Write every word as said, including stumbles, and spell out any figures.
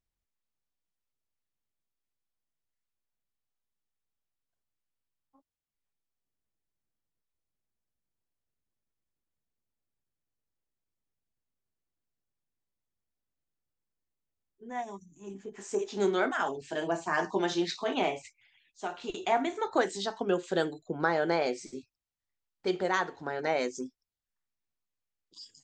Não, ele fica sequinho normal, o frango assado como a gente conhece. Só que é a mesma coisa, você já comeu frango com maionese? Temperado com maionese?